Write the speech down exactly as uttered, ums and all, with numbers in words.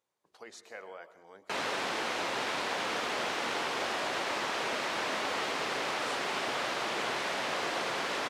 Replace Cadillac and Lincoln.